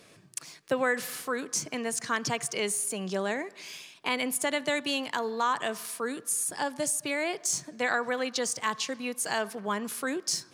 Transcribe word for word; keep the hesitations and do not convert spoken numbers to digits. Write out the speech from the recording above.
The word fruit in this context is singular. And instead of there being a lot of fruits of the Spirit, there are really just attributes of one fruit,